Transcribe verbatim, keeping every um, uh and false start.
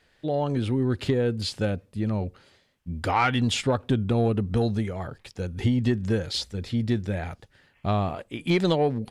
long as we were kids that, you know, God instructed Noah to build the ark, that he did this, that he did that. Uh, even though